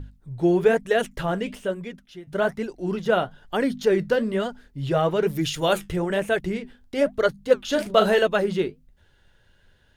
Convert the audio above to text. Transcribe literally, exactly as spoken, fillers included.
गोव्यातल्या स्थानिक संगीत क्षेत्रातील ऊर्जा आणि चैतन्य यावर विश्वास ठेवण्यासाठी ते प्रत्यक्षच बघायला पाहिजे.